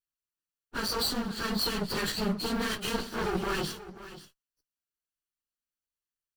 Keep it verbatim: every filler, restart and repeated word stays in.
Pasó su infancia entre Argentina y Uruguay.